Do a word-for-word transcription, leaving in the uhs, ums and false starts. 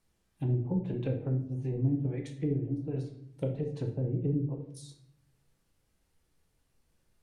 And input difference is the amount of experience that is to say inputs.